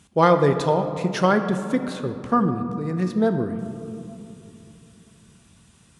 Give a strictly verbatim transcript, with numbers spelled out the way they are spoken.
While they talked, he tried to fix her permanently in his memory.